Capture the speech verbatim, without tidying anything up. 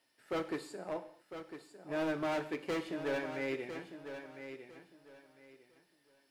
focus cell. Focus cell. Another modification that I made in it.